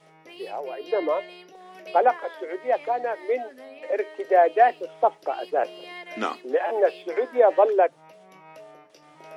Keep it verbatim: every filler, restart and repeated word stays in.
فيها، وإنما قلق السعودية كان من ارتدادات الصفقة أساسا. نعم. لأن السعودية ظلت